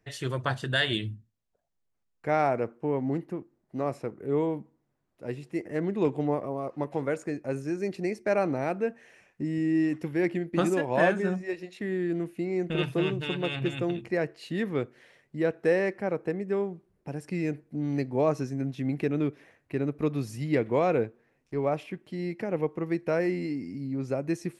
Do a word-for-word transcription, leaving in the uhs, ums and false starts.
Ativo a partir daí. Cara, pô, muito. Nossa, eu. A gente tem. É muito louco, uma, uma, uma conversa que às vezes a gente nem espera nada e tu veio aqui me Com pedindo hobbies certeza. e a gente, no fim, entrou todo sobre uma questão criativa e até, cara, até me deu. Parece que um negócio assim dentro de mim querendo, querendo produzir agora. Eu acho que, cara, eu vou aproveitar e, e usar desse